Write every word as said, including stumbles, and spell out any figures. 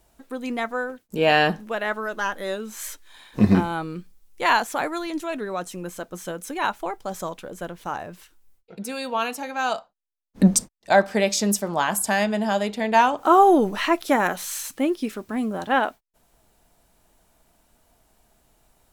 really never. Yeah. Whatever that is. Mm-hmm. Um, yeah, so I really enjoyed rewatching this episode. So yeah, four plus ultras out of five. Do we want to talk about our predictions from last time and how they turned out? Oh, heck yes. Thank you for bringing that up.